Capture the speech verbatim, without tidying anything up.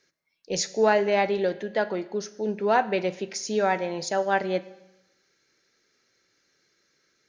Eskualdeari lotutako ikuspuntua bere fikzioaren ezaugarrietako bat da.